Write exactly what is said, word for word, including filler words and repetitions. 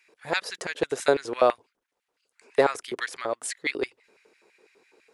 Perhaps a touch of the sun as well. The housekeeper smiled discreetly.